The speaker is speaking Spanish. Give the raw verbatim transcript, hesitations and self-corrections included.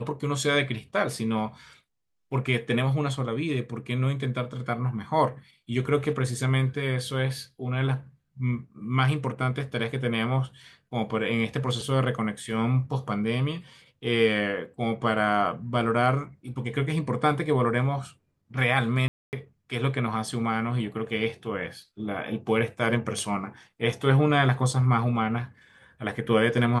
porque uno sea de cristal, sino porque tenemos una sola vida y por qué no intentar tratarnos mejor. Y yo creo que precisamente eso es una de las mm, más importantes tareas que tenemos como por- en este proceso de reconexión post pandemia, como para valorar, y porque creo que es importante que valoremos realmente qué es lo que nos hace humanos, y yo creo que esto es la- el poder estar en persona. Esto es una de las cosas más humanas a las que todavía tenemos